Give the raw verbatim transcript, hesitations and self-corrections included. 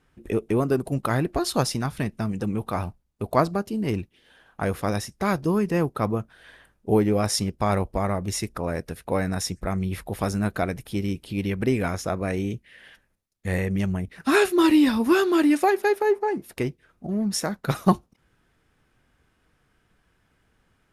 Eu, eu andando com o carro, ele passou assim na frente da, do meu carro. Eu quase bati nele. Aí eu falei assim, tá doido, é? O caba olhou assim, parou, parou a bicicleta, ficou olhando assim pra mim, ficou fazendo a cara de que queria, que queria brigar, sabe? Aí é, minha mãe, Ave Maria, vai Maria, vai, vai, vai, vai. Fiquei, homem, se acalma.